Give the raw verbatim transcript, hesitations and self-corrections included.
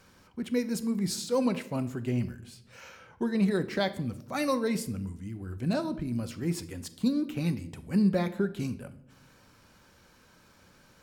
which made this movie so much fun for gamers. We're going to hear a track from the final race in the movie where Vanellope must race against King Candy to win back her kingdom.